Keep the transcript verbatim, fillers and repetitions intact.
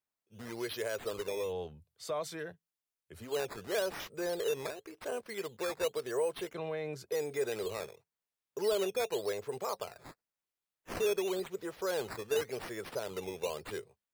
Do you wish you had something a little saucier? If you answered yes, then it might be time for you to break up with your old chicken wings and get a new honey. Lemon pepper wing from Popeyes. Share the wings with your friends so they can see it's time to move on too.